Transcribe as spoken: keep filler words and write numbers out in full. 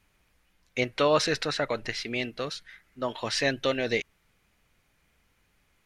En todos estos acontecimientos, don José Antonio de